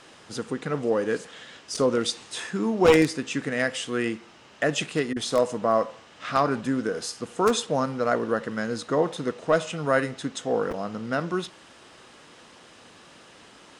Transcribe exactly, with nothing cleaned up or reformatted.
if we can avoid it. So there's two ways that you can actually educate yourself about how to do this. The first one that I would recommend is go to the question writing tutorial on the members